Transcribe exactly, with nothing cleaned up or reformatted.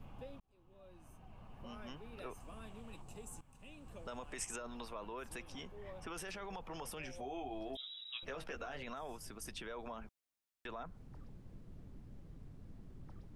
Uhum. Dá uma pesquisada nos valores aqui. Se você achar alguma promoção de voo ou até hospedagem lá, ou se você tiver alguma de lá,